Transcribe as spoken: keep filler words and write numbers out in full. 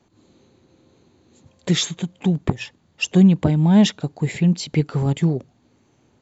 ты что то тупишь что не поймаешь какой фильм тебе говорю